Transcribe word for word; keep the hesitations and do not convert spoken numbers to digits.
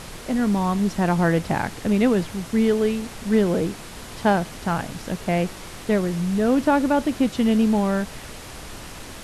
and her mom who's had a heart attack. I mean, it was really, really tough times, okay? There was no talk about the kitchen anymore.